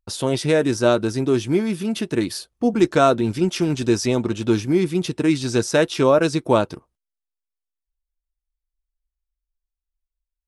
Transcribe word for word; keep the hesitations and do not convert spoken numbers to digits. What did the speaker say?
ações realizadas em dois mil e vinte e três, publicado em vinte e um de dezembro de dois mil e vinte e três, dezessete horas e quatro